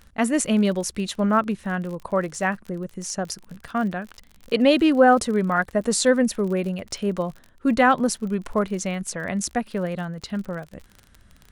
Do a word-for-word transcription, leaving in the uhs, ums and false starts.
As this amiable speech will not be found to accord exactly with his subsequent conduct, it may be well to remark that the servants were waiting at table, who doubtless would report his answer and speculate on the temper of it.